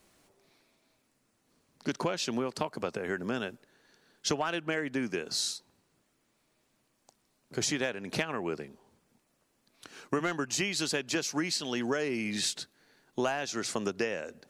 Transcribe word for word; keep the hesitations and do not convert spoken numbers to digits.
Good question. We'll talk about that here in a minute. So why did Mary do this? Because she'd had an encounter with him. Remember, Jesus had just recently raised Lazarus from the dead.